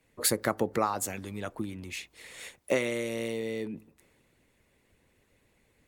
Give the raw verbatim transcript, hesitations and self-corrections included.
Capo Plaza nel duemilaquindici. E